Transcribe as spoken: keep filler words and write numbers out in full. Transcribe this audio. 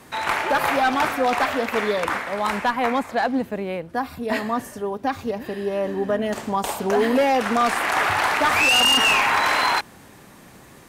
تحيا مصر وتحيا فريال. طبعا تحيا مصر قبل فريال. تحيا مصر وتحيا فريال وبنات مصر وولاد مصر. تحيا مصر.